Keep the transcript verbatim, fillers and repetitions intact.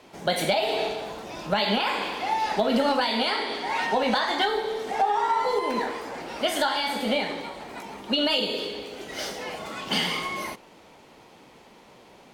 But today, right now, what we doing right now, what we about to do, oh, this is our answer to them. We made it.